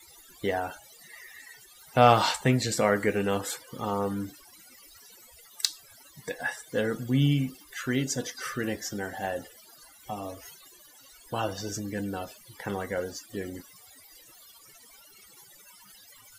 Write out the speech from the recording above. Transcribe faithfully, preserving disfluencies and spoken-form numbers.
yeah, uh, things just are good enough. Um, there, we create such critics in our head of, wow, this isn't good enough. Kind of like I was doing